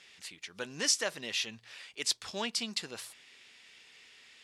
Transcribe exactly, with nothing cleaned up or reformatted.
future. But in this definition, it's pointing to the